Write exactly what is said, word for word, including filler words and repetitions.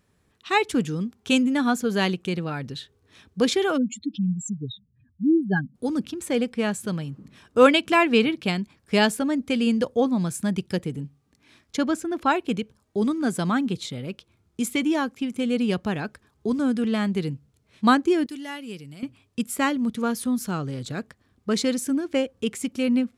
Her çocuğun kendine has özellikleri vardır. Başarı ölçütü kendisidir. Bu yüzden onu kimseyle kıyaslamayın. Örnekler verirken kıyaslama niteliğinde olmamasına dikkat edin. Çabasını fark edip onunla zaman geçirerek, istediği aktiviteleri yaparak onu ödüllendirin. Maddi ödüller yerine içsel motivasyon sağlayacak, başarısını ve eksiklerini